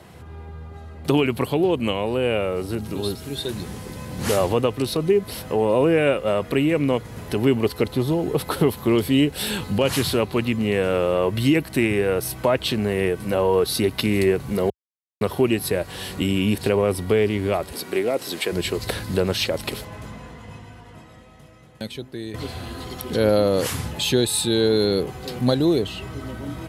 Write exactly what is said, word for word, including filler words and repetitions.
Доволі прохолодно, але плюс, плюс один. Да, вода плюс один, але приємно виброс кортизолу в крові, бачиш подібні об'єкти, спадщини, ось, які знаходяться, і їх треба зберігати. Зберігати, звичайно, що для нащадків. Якщо ти е, щось малюєш,